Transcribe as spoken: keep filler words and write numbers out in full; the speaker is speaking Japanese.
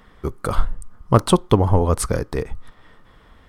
というか、まあ、ちょっと魔法が使えて、